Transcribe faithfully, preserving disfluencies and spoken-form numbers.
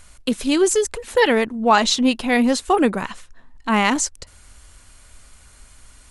If he was his Confederate, why should he carry his phonograph? I asked.